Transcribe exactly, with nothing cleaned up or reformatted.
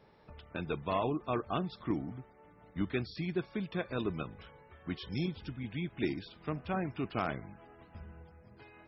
and the bowl are unscrewed, you can see the filter element, which needs to be replaced from time to time.